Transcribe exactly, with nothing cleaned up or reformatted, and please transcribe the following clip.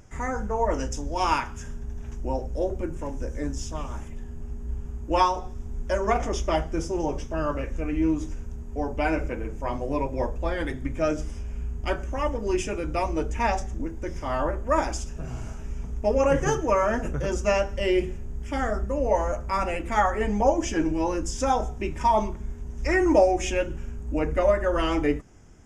car door that's locked will open from the inside. Well, in retrospect, this little experiment could have used or benefited from a little more planning, because I probably should have done the test with the car at rest. But what I did learn is that a car door on a car in motion will itself become in motion when going around a